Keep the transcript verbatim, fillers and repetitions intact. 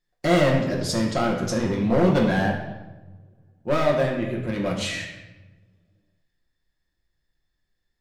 And at the same time, if it's anything more than that, well, then you can pretty much